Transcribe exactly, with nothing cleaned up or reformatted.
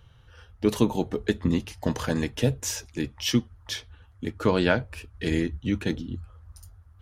D'autres groupes ethniques comprennent les Kets, les Tchouktches, les Koryaks et les Yukaghirs.